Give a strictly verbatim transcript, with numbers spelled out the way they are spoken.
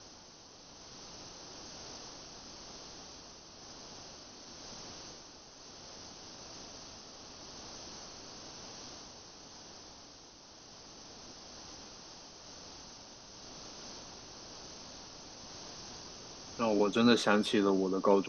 让我真的想起了我的高中。